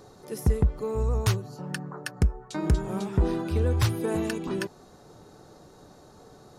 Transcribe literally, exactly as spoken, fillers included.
de ses causes. Ah, qui le fait, qui le